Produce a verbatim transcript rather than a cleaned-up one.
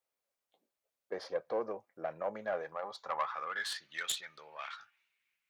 Pese a todo, la nómina de nuevos trabajadores siguió siendo baja.